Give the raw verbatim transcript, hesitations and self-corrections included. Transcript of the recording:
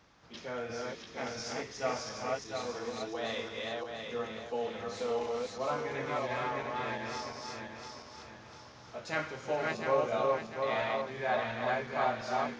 because it kind of sticks up and makes it sort of in the way during the folding. So what I'm going to do now is attempt to fold this boat out, and I'll do that in one cut.